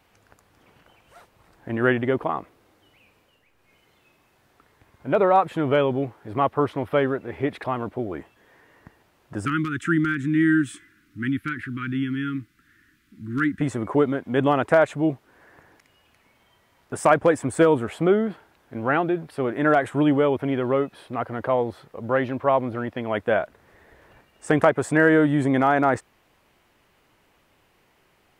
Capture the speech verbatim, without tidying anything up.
and you're ready to go climb. Another option available is my personal favorite, the Hitch Climber Pulley. Designed by the Tree Imagineers, manufactured by D M M. Great piece of equipment, midline attachable. The side plates themselves are smooth and rounded, so it interacts really well with any of the ropes, not going to cause abrasion problems or anything like that. Same type of scenario, using an ionized